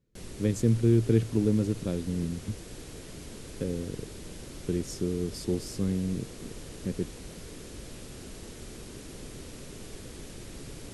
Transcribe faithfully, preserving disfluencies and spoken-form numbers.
Vem sempre três problemas atrás, no mínimo. Uh, por isso, soluções.